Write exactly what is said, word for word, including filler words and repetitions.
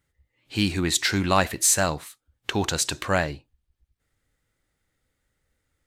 He who is true life itself taught us to pray.